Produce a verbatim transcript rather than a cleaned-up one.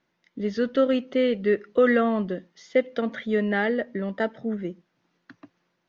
Les autorités de Hollande septentrionale l'ont approuvé.